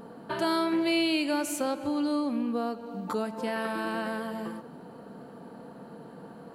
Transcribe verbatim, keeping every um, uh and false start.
Láttam még a szapulomba gatyát.